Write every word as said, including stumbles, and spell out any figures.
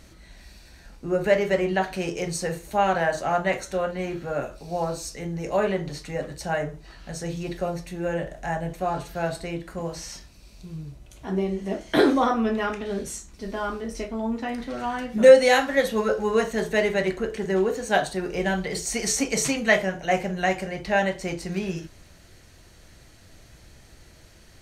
We were very, very lucky insofar as our next door neighbour was in the oil industry at the time, and so he had gone through a, an advanced first aid course. Mm. And then the one when the ambulance, did the ambulance take a long time to arrive? Or? No, the ambulance were, were with us very, very quickly. They were with us actually in under. It, it, it seemed like a, like an like an eternity to me.